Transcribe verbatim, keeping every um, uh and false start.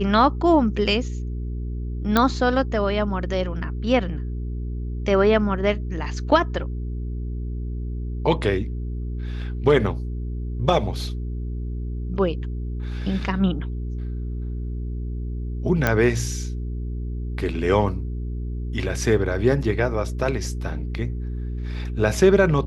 Si no cumples, no solo te voy a morder una pierna, te voy a morder las cuatro. Ok. Bueno, vamos. Bueno, en camino. Una vez que el león y la cebra habían llegado hasta el estanque, la cebra notó